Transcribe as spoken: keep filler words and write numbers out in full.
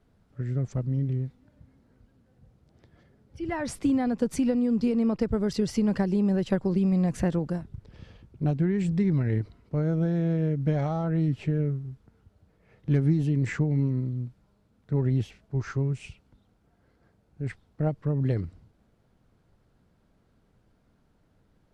për çdo familje. Cila është stina në të cilën ju ndjeni më tepër vështirësi në kalimin dhe qarkullimin në kësaj rruge? Natyrisht dimri, po edhe behari që lëvizin shumë turistë, pushues, është pra problem.